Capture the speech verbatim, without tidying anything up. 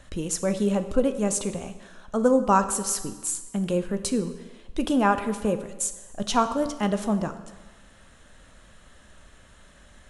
piece where he had put it yesterday, a little box of sweets, and gave her two, picking out her favorites, a chocolate and a fondant.